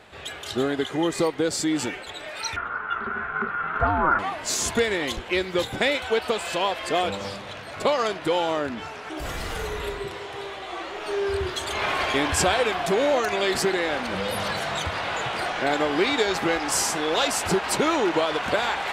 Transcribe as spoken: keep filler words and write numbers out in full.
during the course of this season. Spinning in the paint with the soft touch. Taryn Dorn. Inside, and Dorn lays it in. And the lead has been sliced to two by the Pack.